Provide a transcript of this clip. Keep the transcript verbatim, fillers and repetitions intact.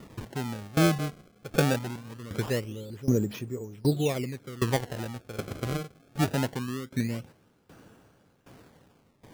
كنا نزيدوا مثلا هذوما تجار الجمله اللي باش يبيعوا جوجو على مثل الضغط على مثل مثلا كميات من